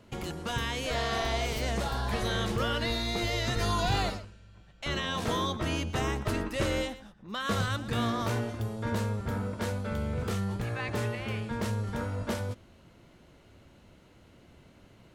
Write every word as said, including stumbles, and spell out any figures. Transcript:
Goodbye, cause I'm running away, and I won't be back today. Mom, I'm gone.